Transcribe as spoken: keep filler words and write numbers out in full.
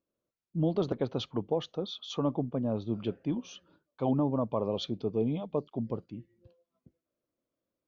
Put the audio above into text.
Moltes d'aquestes propostes són acompanyades d'objectius que una bona part de la ciutadania pot compartir.